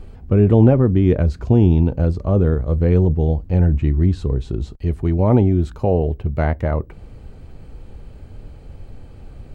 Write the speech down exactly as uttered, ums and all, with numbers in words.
but it'll never be as clean as other available energy resources. If we want to use coal to back out